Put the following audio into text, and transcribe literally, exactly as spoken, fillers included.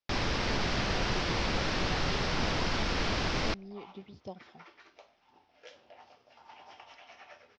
Famille de huit enfants.